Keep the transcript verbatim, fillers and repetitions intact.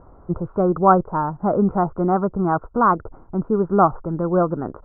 to shade whiter, her interest in everything else flagged, and she was lost in bewilderment.